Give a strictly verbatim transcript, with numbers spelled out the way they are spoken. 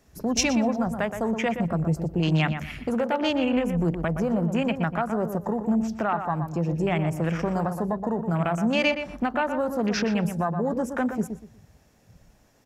В случае можно стать соучастником преступления. Изготовление или сбыт поддельных денег наказывается крупным штрафом. Те же деяния, совершенные в особо крупном размере, наказываются лишением свободы с конфискацией.